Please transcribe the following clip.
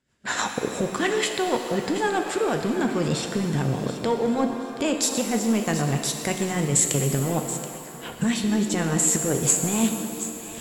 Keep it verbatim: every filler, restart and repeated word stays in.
他の人、大人のプロはどんな風に弾くんだろうと思って聞き始めたのがきっかけなんですけれども、まあひまりちゃんはすごいですね。